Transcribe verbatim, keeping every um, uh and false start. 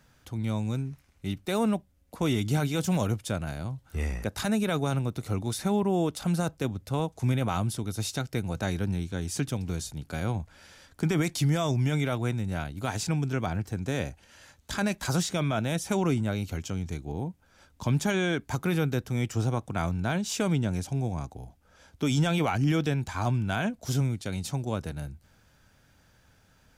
대통령은 떼어놓고 얘기하기가 좀 어렵잖아요. 예. 그러니까 탄핵이라고 하는 것도 결국 세월호 참사 때부터 국민의 마음속에서 시작된 거다 이런 얘기가 있을 정도였으니까요. 근데 왜 기묘한 운명이라고 했느냐 이거 아시는 분들 많을 텐데 탄핵 다섯 시간 만에 세월호 인양이 결정이 되고 검찰 박근혜 전 대통령이 조사받고 나온 날 시험 인양에 성공하고 또 인양이 완료된 다음 날 구속영장이 청구가 되는